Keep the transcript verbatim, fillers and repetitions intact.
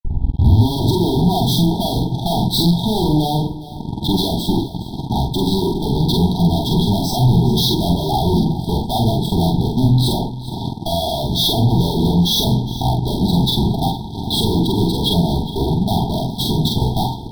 这个文化侵害啊之后呢，就讲述啊，就是我们节目看到就是那三个人时代的来临所发展出来的一种呃相互的容胜啊的一种情况，所以就会走向了文化的全球化。